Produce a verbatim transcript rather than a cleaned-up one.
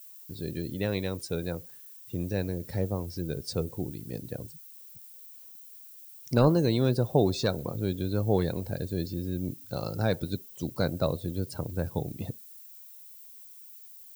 所以就一辆一辆车这样停在那个开放式的车库里面这样子。然后那个因为是后巷嘛，所以就是后阳台，所以其实呃它也不是主干道，所以就藏在后面。